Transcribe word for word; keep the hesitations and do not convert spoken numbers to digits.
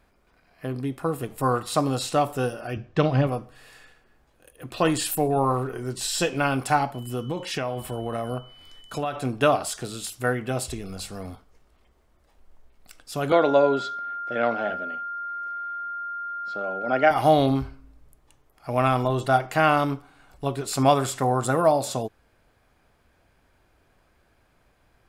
It'd be perfect for some of the stuff that I don't have a, a place for, that's sitting on top of the bookshelf or whatever, collecting dust, because it's very dusty in this room. So I go to Lowe's, they don't have any. So when I got home, I went on Lowe's dot com, looked at some other stores, they were all sold.